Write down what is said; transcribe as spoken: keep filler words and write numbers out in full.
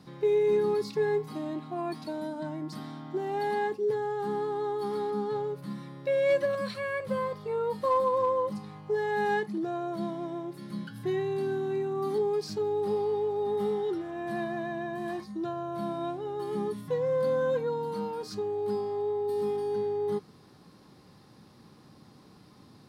be your strength in hard times. Let love be the hand that you hold. Let love fill your soul. Let love fill your soul.